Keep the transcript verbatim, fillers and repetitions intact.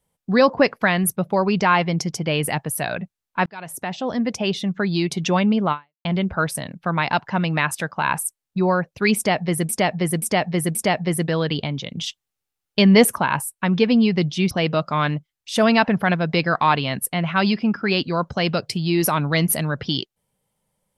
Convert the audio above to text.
Real quick, friends, before we dive into today's episode, I've got a special invitation for you to join me live and in person for my upcoming masterclass, Your Three-Step Visib Step Visib Step Visib Step Visibility Engine. In this class, I'm giving you the juice playbook on showing up in front of a bigger audience and how you can create your playbook to use on rinse and repeat.